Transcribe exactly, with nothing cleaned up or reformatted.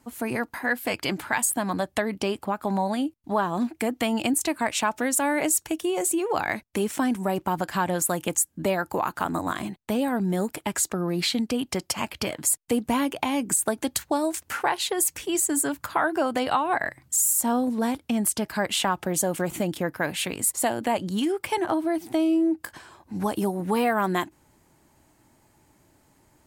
For your perfect impress them on the third date guacamole? Well, good thing Instacart shoppers are as picky as you are. They find ripe avocados like it's their guac on the line. They are milk expiration date detectives. They bag eggs like the twelve precious pieces of cargo they are. So let Instacart shoppers overthink your groceries so that you can overthink what you'll wear on that